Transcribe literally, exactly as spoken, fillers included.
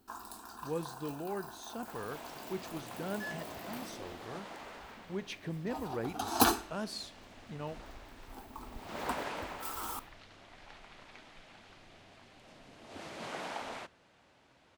was the Lord's Supper, which was done at Passover, which commemorates us, you know,